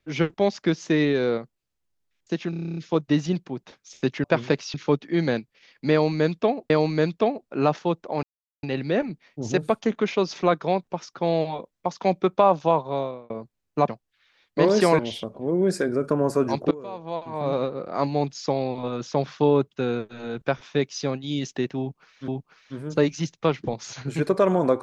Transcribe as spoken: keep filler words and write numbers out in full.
Je pense que c'est euh, c'est une faute des inputs, c'est une Mhm, perfection, une faute humaine. Mais en même temps, et en même temps, la faute en elle-même, c'est mhm. pas quelque chose de flagrant parce qu'on parce qu'on peut pas avoir euh, la même Oui, si on c'est lâche. ça. Oui, oui, c'est exactement ça. Du On coup, peut pas euh, avoir mhm, euh, un monde sans, euh, sans faute, euh, perfectionniste et tout. mhm. Ça n'existe pas, je pense. Je suis totalement d'accord.